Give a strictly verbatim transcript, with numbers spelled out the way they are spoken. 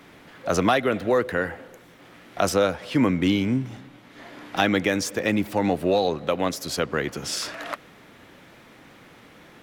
As a migrant worker, as a human being, I'm against any form of wall that wants to separate us.